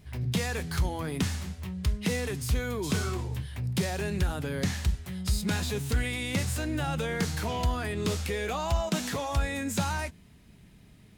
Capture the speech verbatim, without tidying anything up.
Get a coin, hit a two, get another, smash a three, it's another coin. Look at all the coins I